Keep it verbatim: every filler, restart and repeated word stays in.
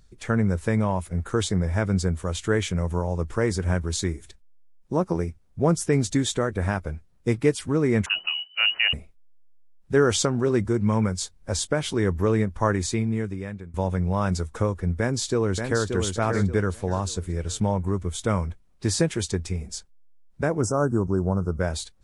turning the thing off and cursing the heavens in frustration over all the praise it had received. Luckily, once things do start to happen, it gets really interesting. There are some really good moments, especially a brilliant party scene near the end involving lines of coke and Ben Stiller's ben character Stiller's spouting character bitter philosophy at a small group of stoned, disinterested teens. That was arguably one of the best,